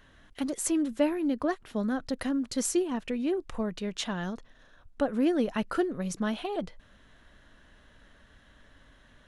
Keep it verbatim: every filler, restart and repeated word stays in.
And it seemed very neglectful not to come to see after you, poor dear child, but really I couldn't raise my head.